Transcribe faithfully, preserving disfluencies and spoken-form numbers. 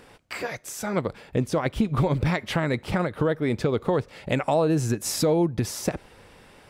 God, son of a... And so I keep going back trying to count it correctly until the chorus, and all it is is it's so deceptive.